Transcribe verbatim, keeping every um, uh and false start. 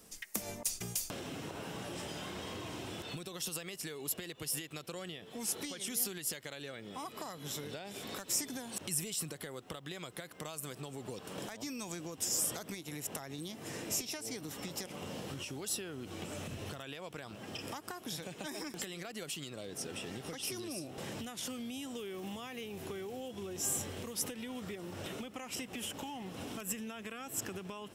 Мы только что заметили, успели посидеть на троне. Успели. Почувствовали себя королевами? А как же? Да? Как всегда. Извечная такая вот проблема, как праздновать Новый год. Один Новый год отметили в Таллине. Сейчас еду в Питер. Ничего себе, королева прям. А как же? В Калининграде вообще не нравится вообще. Не Почему? Здесь. Нашу милую маленькую область просто любим. Мы прошли пешком от Зеленоградска до Балтии.